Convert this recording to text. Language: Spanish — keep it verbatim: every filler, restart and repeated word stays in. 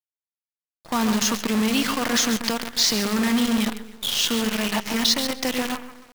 Cuando su primer hijo resultó ser una niña, su relación se deterioró.